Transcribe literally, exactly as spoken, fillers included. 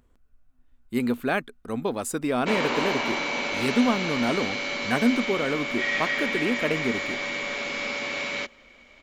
எங்க ஃபிளாட் ரொம்ப வசதியான இடத்துல இருக்கு. எது வாங்கணும்னாலும் நடந்து போற அளவுக்கு பக்கத்துலயே கடைங்க இருக்கு.